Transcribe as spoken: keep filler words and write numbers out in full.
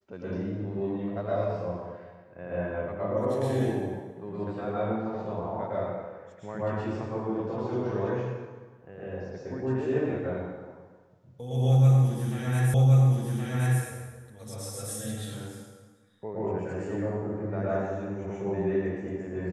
ali tudo em um cara só. É, agora do, do cenário nacional, cara, acho que um artista favorito é o Seu Jorge. É, você curte ele, cara? Porra, curto demais, porra, curto demais. Gosto bastante mesmo. Pô, Pô, já tive a oportunidade de ir no show dele aqui, que ele